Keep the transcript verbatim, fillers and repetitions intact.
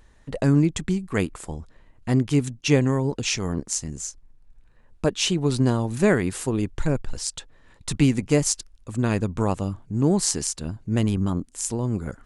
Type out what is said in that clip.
only to be grateful and give general assurances. But she was now very fully purposed to be the guest of neither brother nor sister many months longer.